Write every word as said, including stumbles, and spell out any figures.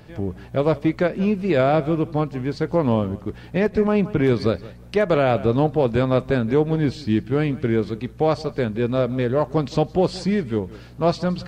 ela fica inviável do ponto de vista econômico. Entre uma empresa quebrada, não podendo atender o município, uma empresa que possa atender na melhor condição possível, nós temos que